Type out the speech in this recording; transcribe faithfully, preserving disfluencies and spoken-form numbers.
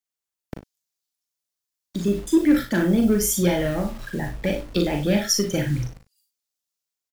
Les Tiburtins négocient alors la paix et la guerre se termine.